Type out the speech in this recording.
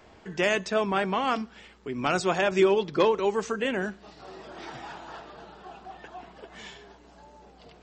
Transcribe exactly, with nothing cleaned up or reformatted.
Dad tell my mom, we might as well have the old goat over for dinner.